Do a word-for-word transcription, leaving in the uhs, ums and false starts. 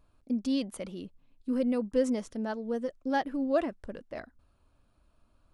"Indeed," said he, "you had no business to meddle with it, let who would have put it there."